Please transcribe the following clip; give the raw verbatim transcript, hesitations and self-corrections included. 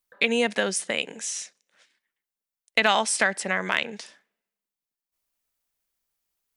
any of those things. It all starts in our mind.